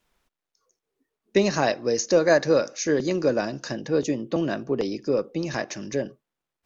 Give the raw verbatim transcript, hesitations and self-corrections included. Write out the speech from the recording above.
滨海韦斯特盖特是英格兰肯特郡东南部的一个滨海城镇。